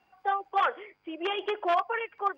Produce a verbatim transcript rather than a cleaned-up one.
তারপর সিবিআই কে কোঅপারেট করবে।